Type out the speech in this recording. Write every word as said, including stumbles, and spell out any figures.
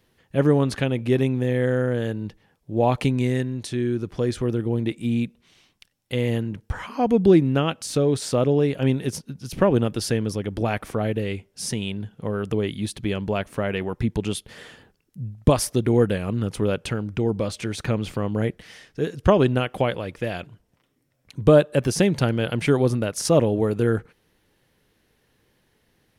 everyone's kind of getting there and walking into the place where they're going to eat, and probably not so subtly. I mean, it's it's probably not the same as like a Black Friday scene or the way it used to be on Black Friday where people just bust the door down. That's where that term doorbusters comes from, right? It's probably not quite like that. But at the same time, I'm sure it wasn't that subtle where they're